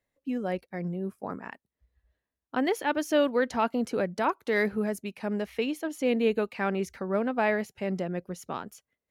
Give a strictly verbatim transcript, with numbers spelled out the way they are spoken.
you like our new format. On this episode, we're talking to a doctor who has become the face of San Diego County's coronavirus pandemic response.